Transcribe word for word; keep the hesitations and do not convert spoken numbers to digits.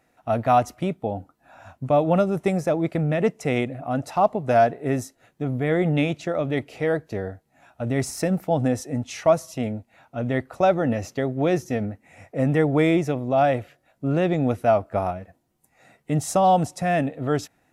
uh, God's people. But one of the things that we can meditate on top of that is the very nature of their character, uh, their sinfulness in trusting, uh, their cleverness, their wisdom, and their ways of life living without God. In Psalms ten, verse